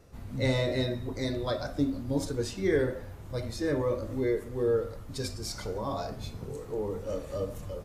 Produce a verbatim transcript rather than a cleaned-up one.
And, and, and like, I think most of us here, like you said, we're, we're, we're just this collage or, or of, of, of